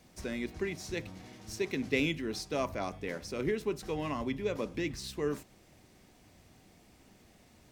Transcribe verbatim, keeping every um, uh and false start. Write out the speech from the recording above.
thing. It's pretty sick, sick and dangerous stuff out there. So here's what's going on. We do have a big swerve